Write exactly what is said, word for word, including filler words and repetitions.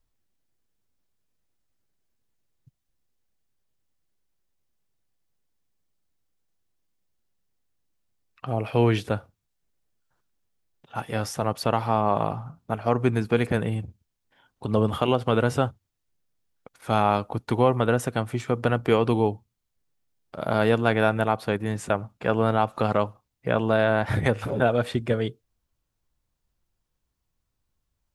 اه، الحوش ده. لا يا اسطى، انا بصراحه أنا الحوار بالنسبه لي كان ايه. كنا بنخلص مدرسه، فكنت جوه المدرسه، كان في شويه بنات بيقعدوا جوه. آه يلا يا جدعان نلعب صيادين السمك، يلا نلعب كهربا، يلا يا يلا نلعب في الجميع.